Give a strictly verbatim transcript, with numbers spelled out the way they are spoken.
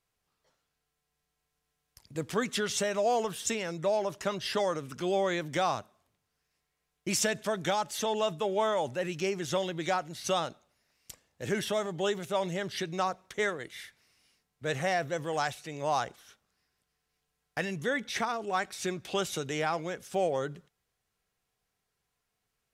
The preacher said all have sinned, all have come short of the glory of God. He said, for God so loved the world that he gave his only begotten Son, that whosoever believeth on him should not perish, but have everlasting life. And in very childlike simplicity, I went forward